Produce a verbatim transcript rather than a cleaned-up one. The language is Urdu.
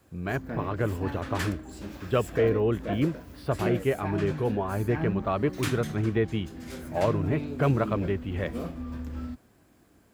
میں پاگل ہو جاتا ہوں جب پے رول ٹیم صفائی کے عملے کو معاہدے کے مطابق اجرت نہیں دیتی اور انہیں کم رقم دیتی ہے۔